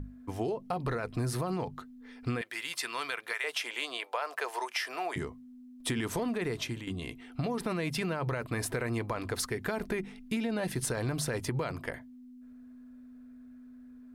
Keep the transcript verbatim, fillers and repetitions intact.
Во обратный звонок. Наберите номер горячей линии банка вручную. Телефон горячей линии можно найти на обратной стороне банковской карты или на официальном сайте банка.